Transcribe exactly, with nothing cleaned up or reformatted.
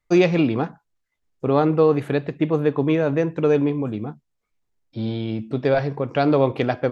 días en Lima, probando diferentes tipos de comida dentro del mismo Lima. Y tú te vas encontrando con que las